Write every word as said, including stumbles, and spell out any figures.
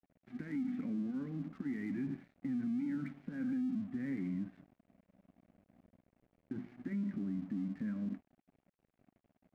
states a world created in a mere seven days, distinctly detailed